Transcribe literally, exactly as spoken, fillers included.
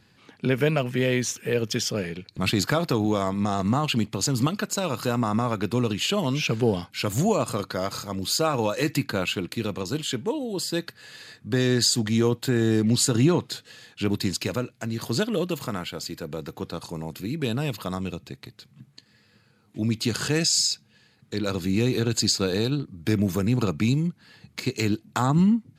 לבין ערביי ארץ ישראל. מה שהזכרת הוא המאמר שמתפרסם זמן קצר אחרי המאמר הגדול הראשון. שבוע. שבוע אחר כך, המוסר או האתיקה של קיר הברזל, שבו הוא עוסק בסוגיות uh, מוסריות, ז'בוטינסקי. אבל אני חוזר לעוד הבחנה שעשית בדקות האחרונות, והיא בעיניי הבחנה מרתקת. הוא מתייחס אל ערביי ארץ ישראל במובנים רבים כאל עם